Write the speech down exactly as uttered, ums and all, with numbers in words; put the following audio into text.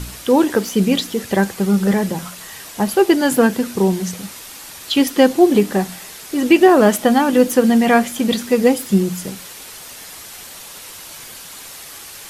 только в сибирских трактовых городах, особенно золотых промыслах. Чистая публика избегала останавливаться в номерах сибирской гостиницы.